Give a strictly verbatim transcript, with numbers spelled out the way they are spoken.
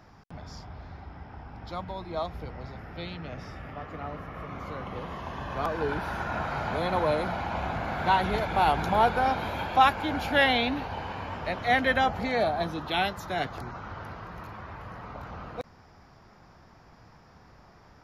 Jumbo the elephant was a famous fucking elephant from the circus. Got loose, ran away, got hit by a motherfucking train, and ended up here as a giant statue.